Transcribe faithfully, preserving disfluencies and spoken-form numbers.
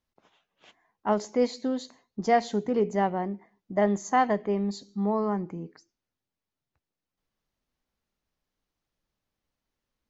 Els testos ja s'utilitzaven d'ençà de temps molt antics.